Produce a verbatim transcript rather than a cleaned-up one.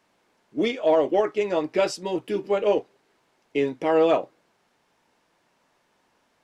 We are working on Cosmo two point oh in parallel.